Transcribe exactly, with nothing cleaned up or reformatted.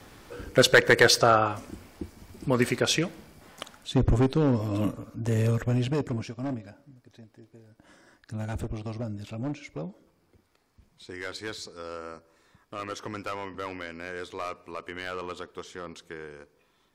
Respecte a aquesta modificació. Sí, aprofito d'urbanisme i promoció econòmica, en aquest sentit que l'agafa pels dos bandes. Ramon, sisplau. Sí, gràcies. Només comentàvem breument, és la primera de les actuacions que